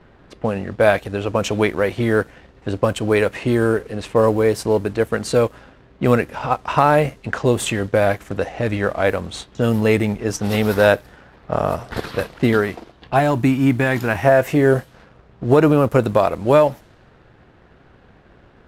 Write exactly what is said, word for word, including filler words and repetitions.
It's pointing your back. There's a bunch of weight right here. There's a bunch of weight up here, and as far away, it's a little bit different. So you want it high and close to your back for the heavier items. Zone lading is the name of that, uh, that theory. I L B E bag that I have here, what do we want to put at the bottom? Well,